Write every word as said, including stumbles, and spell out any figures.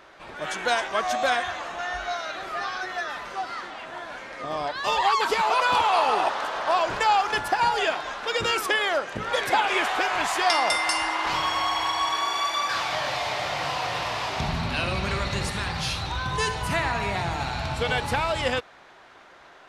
Watch your back, watch your back. Oh, oh, oh look out, oh no! Oh no, Natalya! Look at this here! Natalya's pinned Michelle! The winner of this match, Natalya! So Natalya has